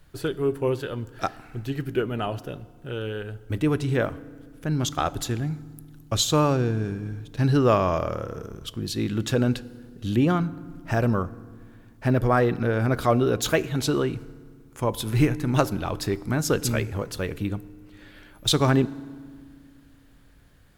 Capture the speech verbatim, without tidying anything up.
Så kan vi prøve at se, om, ja. om de kan bedømme en afstand. Øh. Men det var de her fandme skrabe til, ikke? Og så, øh, han hedder, skal vi se, Lieutenant Leon Hattemer. Han er på vej ind, øh, han er kravlet ned af et træ, han sidder i, for at observere. Det er meget sådan lavtæk, men han sidder i et træ, mm. højt træ og kigger. Og så går han ind